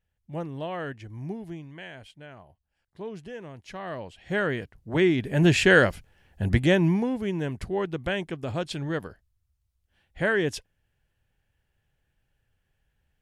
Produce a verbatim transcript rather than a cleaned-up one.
One large, moving mass now closed in on Charles, Harriet, Wade, and the sheriff, and began moving them toward the bank of the Hudson River. Harriet's